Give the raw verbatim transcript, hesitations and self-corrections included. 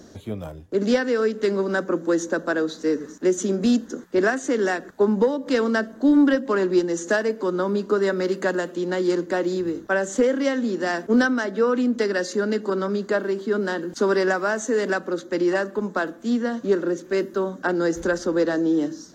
regional. El día de hoy tengo una propuesta para ustedes. Les invito que la CELAC convoque a una cumbre por el bienestar económico de América Latina y el Caribe para hacer realidad una mayor integración económica regional sobre la base de la prosperidad compartida y el respeto a nuestras soberanías.